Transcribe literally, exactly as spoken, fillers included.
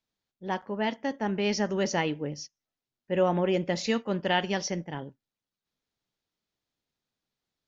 La coberta també és a dues aigües, però amb orientació contrària al central.